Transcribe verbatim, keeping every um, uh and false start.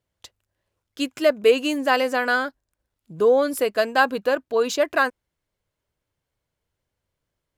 कितले बेगीन जालें जाणा, दोन सेकंदां भितर पयशे ट्रां